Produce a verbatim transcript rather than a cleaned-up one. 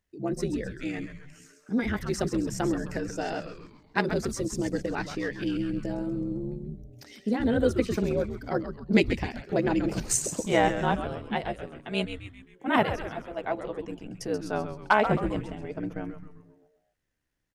once a year, and I might have to do something in the summer because uh, I haven't posted since my birthday last year, and um, yeah, none of those pictures from New York are make the cut, like not even close. So. Yeah, no, I feel like, I, I feel like, I mean, when I had Instagram, I feel like I was overthinking too, so I completely understand where you're coming from.